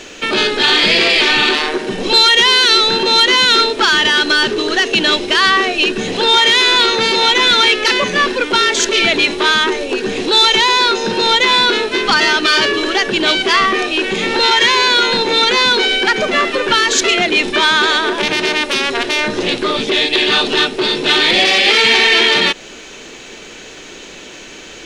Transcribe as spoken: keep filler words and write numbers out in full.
Morão, morão, para madura que não cai. Morão, morão, e catuca por baixo que ele vai. Morão, morão, para madura que não cai. Morão, morão, catuca por baixo que ele vai. Chegou o general da Pantaê.